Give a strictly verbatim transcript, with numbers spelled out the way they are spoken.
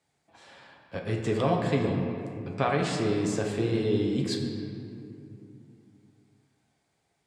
Heu, était vraiment criant. Paris, c'est ça fait X